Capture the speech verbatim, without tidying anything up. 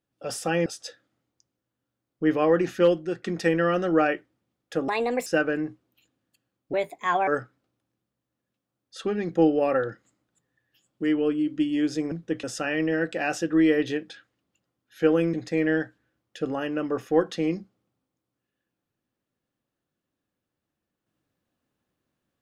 a scientist. We've already filled the container on the right to line number seven with our swimming pool water. We will be using the cyanuric acid reagent, filling container to line number fourteen.